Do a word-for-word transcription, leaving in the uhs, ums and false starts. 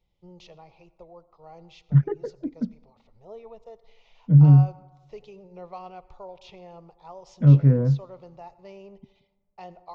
and I hate the word grunge, but I use it because people are familiar with it. Mm-hmm. Uh, thinking Nirvana, Pearl Jam, Alice in okay. Chains, sort of in that vein, and